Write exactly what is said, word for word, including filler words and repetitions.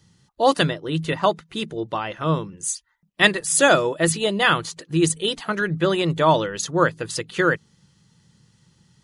ultimately to help people buy homes. And so, as he announced these eight hundred billion dollars worth of security,